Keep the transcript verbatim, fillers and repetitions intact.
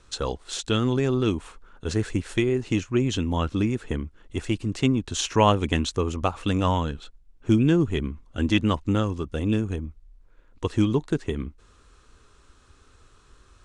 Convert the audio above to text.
himself sternly aloof, as if he feared his reason might leave him if he continued to strive against those baffling eyes, who knew him and did not know that they knew him, but who looked at him